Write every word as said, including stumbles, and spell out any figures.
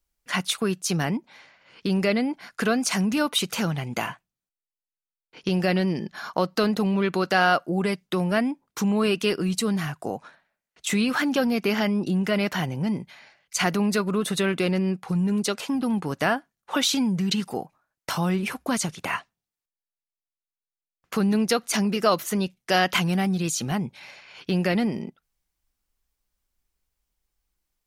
갖추고 있지만 인간은 그런 장비 없이 태어난다. 인간은 어떤 동물보다 오랫동안 부모에게 의존하고 주위 환경에 대한 인간의 반응은 자동적으로 조절되는 본능적 행동보다 훨씬 느리고 덜 효과적이다. 본능적 장비가 없으니까 당연한 일이지만 인간은